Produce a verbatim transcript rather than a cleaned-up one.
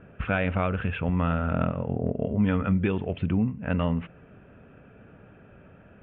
vrij eenvoudig is om, uh, om je een beeld op te doen. En dan